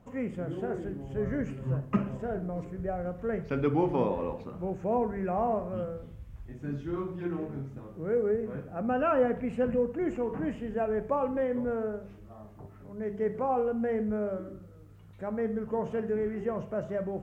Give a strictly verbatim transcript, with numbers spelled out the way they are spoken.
Oui, ça, ça c'est juste. Ça, je m'en suis bien rappelé. Celle de Beaufort, alors, ça. Beaufort, lui, là. Euh... Et ça se joue au violon, comme ça. Oui, oui. Ouais. À Manin, et puis celle d'Autlus, Autlus, ils n'avaient pas le même... Euh... On n'était pas le même... Euh... Quand même, le conseil de révision se passait à Beaufort.